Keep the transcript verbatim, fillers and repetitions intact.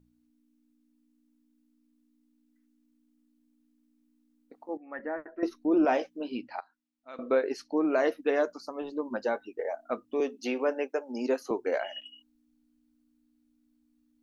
देखो, मजा तो स्कूल लाइफ में ही था। अब स्कूल लाइफ गया तो समझ लो मजा भी गया। अब तो जीवन एकदम नीरस हो गया है।